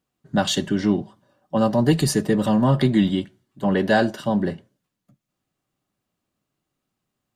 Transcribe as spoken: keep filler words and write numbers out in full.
marchait toujours, on n'entendait que cet ébranlement régulier, dont les dalles tremblaient.